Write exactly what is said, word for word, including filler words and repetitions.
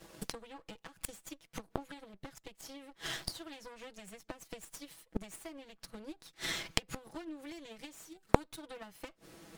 éditoriaux et artistiques pour ouvrir les perspectives sur les enjeux des espaces festifs, des scènes électroniques et pour renouveler les récits autour de la fête